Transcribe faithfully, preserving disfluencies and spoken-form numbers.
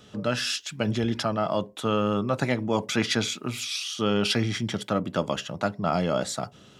Dość będzie liczona od, no tak jak było przejście z sześćdziesięcioczterobitowością, tak, na iOS-a.